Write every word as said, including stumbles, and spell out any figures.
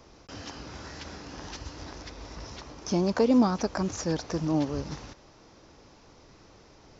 Тени Каримата концерты новые.